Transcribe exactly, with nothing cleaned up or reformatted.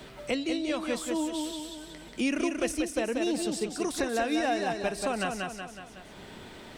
El niño Jesús irrumpe sin permiso, se cruza en la vida de las personas.